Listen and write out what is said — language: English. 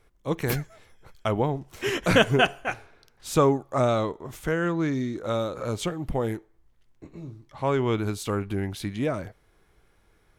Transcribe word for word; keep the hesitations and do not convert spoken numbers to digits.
Okay, I won't. So, uh, fairly, uh, at a certain point, Hollywood has started doing C G I.